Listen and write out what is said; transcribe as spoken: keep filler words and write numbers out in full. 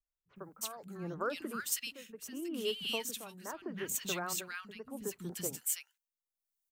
From Carleton, Carleton University, University says the key, says the key is to focus on messages surrounding, surrounding physical, physical distancing. distancing.